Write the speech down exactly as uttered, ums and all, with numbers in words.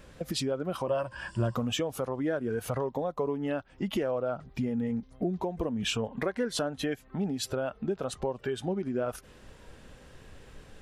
necesidad de mejorar la conexión ferroviaria de Ferrol con A Coruña y que ahora tienen un compromiso. Raquel Sánchez, ministra de Transportes, Movilidad